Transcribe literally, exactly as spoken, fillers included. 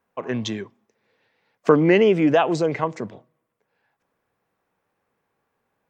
out and do. For many of you, that was uncomfortable.